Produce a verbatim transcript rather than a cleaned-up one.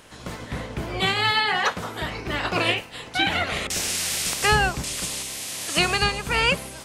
No! No. Go! Zoom in on your face.